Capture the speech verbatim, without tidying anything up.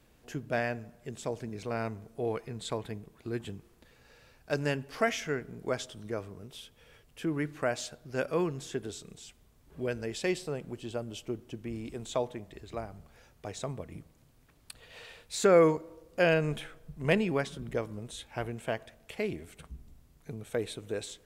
to ban insulting Islam or insulting religion, and then pressuring Western governments to repress their own citizens when they say something which is understood to be insulting to Islam by somebody. So, and many Western governments have in fact caved in the face of this